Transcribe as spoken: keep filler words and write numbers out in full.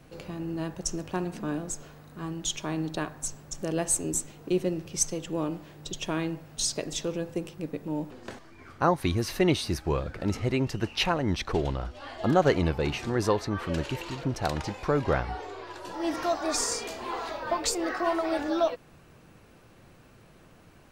We can uh, put in the planning files and try and adapt to their lessons, even Key Stage one, to try and just get the children thinking a bit more. Alfie has finished his work and is heading to the Challenge Corner, another innovation resulting from the Gifted and Talented programme. We've got this box in the corner with lots